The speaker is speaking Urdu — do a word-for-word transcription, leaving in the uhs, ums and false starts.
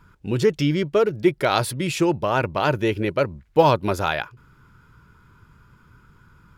مجھے ٹی وی پر "دی کاسبی شو" بار بار دیکھنے پر بہت مزہ آیا۔